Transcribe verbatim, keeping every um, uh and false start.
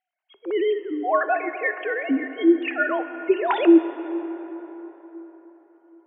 Or by character in your internal feelings.